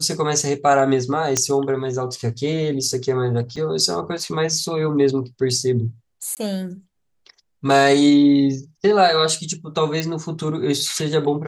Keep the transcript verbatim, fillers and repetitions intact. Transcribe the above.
você começa a reparar mesmo, ah, esse ombro é mais alto que aquele, isso aqui é mais aquilo, isso é uma coisa que mais sou eu mesmo que percebo. Sim. Mas, sei lá, eu acho que, tipo, talvez no futuro isso seja bom